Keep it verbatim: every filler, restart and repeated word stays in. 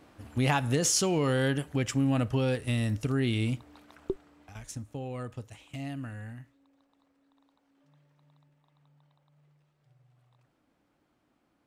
We have this sword, which we want to put in three. Axe in four. Put the hammer.